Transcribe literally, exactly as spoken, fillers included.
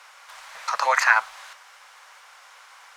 ขอโทษครับ